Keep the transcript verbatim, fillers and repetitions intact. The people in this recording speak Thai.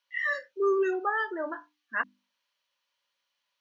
มึงเร็วมากเร็วมากฮะ